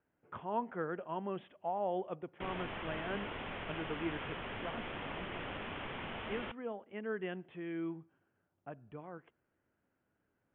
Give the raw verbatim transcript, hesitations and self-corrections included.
conquered almost all of the promised land under the leadership of Joshua, Israel entered into a dark